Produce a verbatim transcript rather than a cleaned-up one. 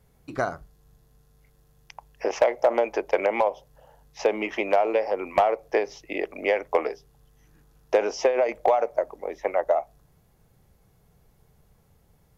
Exactamente, tenemos semifinales el martes y el miércoles. Tercera y cuarta, como dicen acá.